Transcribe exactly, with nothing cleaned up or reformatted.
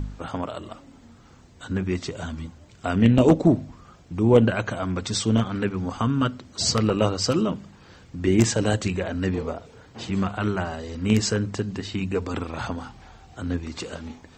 rahamar Allah. Annabi ya ce amin. Amin na uku, duk wanda aka ambaci sunan annabi Muhammad sallallahu alaihi wasallam bai yi salati ga annabi ba, shi ma Allah ya nisantar da shi gabar rahama. Annabi ya ce amin.